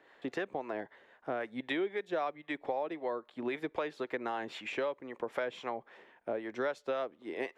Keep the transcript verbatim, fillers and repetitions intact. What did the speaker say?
You tip on there. Uh, you do a good job. You do quality work. You leave the place looking nice. You show up and you're professional. Uh, you're dressed up. You,